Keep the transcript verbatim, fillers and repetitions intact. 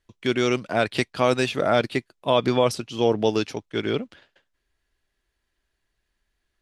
çok görüyorum. Erkek kardeş ve erkek abi varsa zorbalığı çok görüyorum.